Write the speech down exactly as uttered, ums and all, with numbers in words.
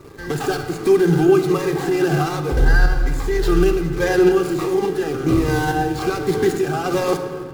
Was dachtest du denn, wo ich meine Zähne habe? Ich seh schon in den Bällen, muss ich umdenken. Ja, ich schlag dich bis die Haare auf